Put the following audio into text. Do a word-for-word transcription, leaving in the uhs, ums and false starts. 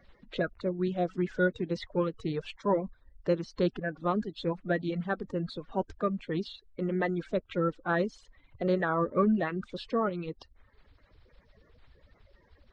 chapter we have referred to this quality of straw that is taken advantage of by the inhabitants of hot countries in the manufacture of ice and in our own land for storing it.